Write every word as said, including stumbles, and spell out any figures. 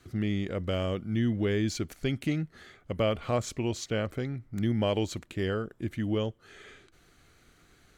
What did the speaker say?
with me about new ways of thinking about hospital staffing, new models of care, if you will.